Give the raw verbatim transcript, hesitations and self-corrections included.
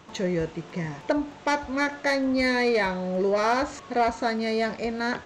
Joyotiga. Tempat makannya yang luas, rasanya yang enak,